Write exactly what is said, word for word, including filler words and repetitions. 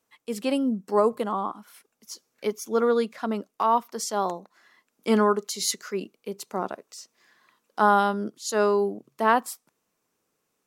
is getting broken off. It's it's literally coming off the cell in order to secrete its products. Um, so that's